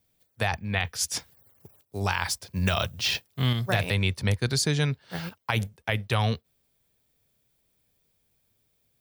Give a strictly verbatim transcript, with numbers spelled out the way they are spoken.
that next last nudge mm. that right. they need to make a decision. Right. I I don't